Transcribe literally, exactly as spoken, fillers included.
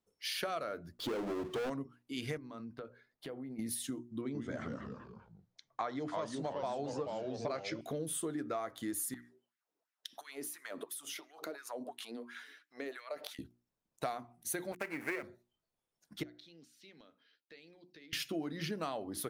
Sharad, que é o outono, e Hemanta, que é o início do inverno. Aí eu faço, Aí eu uma, faço pausa uma pausa para te consolidar aqui esse conhecimento. Eu preciso te localizar um pouquinho melhor aqui, tá? Você consegue ver que aqui em cima tem o texto original. Isso